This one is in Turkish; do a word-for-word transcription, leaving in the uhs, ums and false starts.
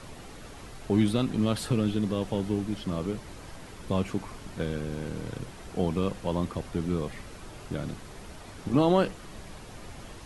O yüzden üniversite öğrencileri daha fazla olduğu için abi daha çok ee, orada alan kaplayabiliyorlar yani. Bunu ama